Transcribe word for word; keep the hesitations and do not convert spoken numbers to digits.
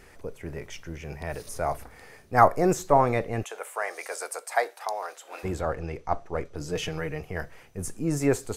put through the extrusion head itself. Now, installing it into the frame, because it's a tight tolerance when these are in the upright position right in here, it's easiest to